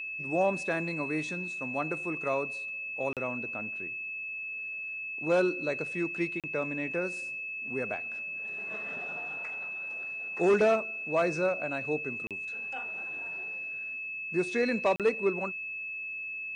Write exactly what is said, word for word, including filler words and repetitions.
warm standing ovations from wonderful crowds all around the country. Well, like a few creaking Terminators, we are back. Older, wiser, and I hope improved. The Australian public will want